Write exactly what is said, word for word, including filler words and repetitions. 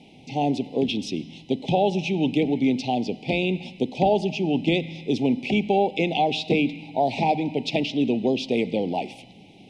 times of urgency. The calls that you will get will be in times of pain. The calls that you will get is when people in our state are having potentially the worst day of their life.